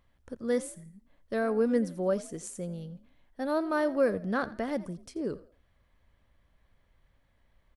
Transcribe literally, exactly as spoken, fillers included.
But listen, there are women's voices singing, and on my word, not badly too.